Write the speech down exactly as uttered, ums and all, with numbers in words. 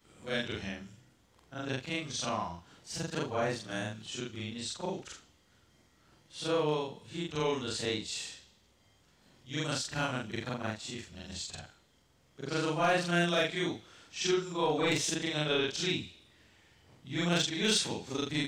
went to him, and the king saw such a wise man should be in his court. So he told the sage, "You must come and become my chief minister, because a wise man like you shouldn't go away sitting under a tree. You must be useful for the people